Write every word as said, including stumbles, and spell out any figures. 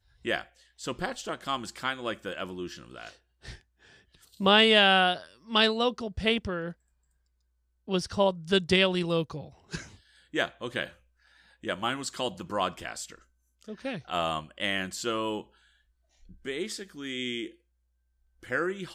Yeah. So Patch dot com is kind of like the evolution of that. My uh, my local paper was called The Daily Local. Yeah, okay. Yeah, mine was called The Broadcaster. Okay. Um, and so basically Perry